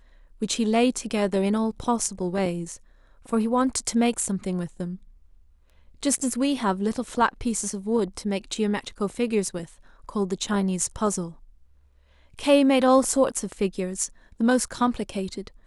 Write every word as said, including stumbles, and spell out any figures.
which he laid together in all possible ways, for he wanted to make something with them. Just as we have little flat pieces of wood to make geometrical figures with, called the Chinese puzzle. Kay made all sorts of figures, the most complicated,